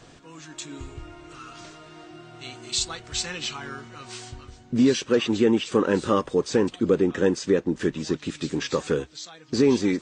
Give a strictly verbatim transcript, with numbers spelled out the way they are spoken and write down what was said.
Wir sprechen hier nicht von ein paar Prozent über den Grenzwerten für diese giftigen Stoffe. Sehen Sie,